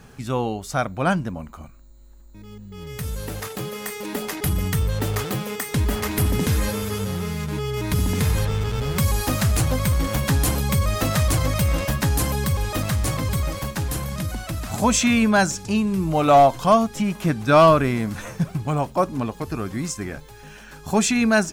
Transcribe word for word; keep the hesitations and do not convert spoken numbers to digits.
و سربلندمان کن. خوشیم از این ملاقاتی که داریم. ملاقات ملاقات رادیویی است دیگه. خوشیم از